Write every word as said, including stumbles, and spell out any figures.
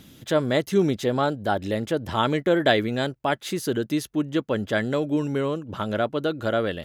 च्या मॅथ्यू मिचॅमान दादल्यांच्या धा मीटर डायविंगांत पांचशी सदतीस पूज्य पंच्याण्णव गूण मेळोवन भांगरा पदक घरा व्हेलें.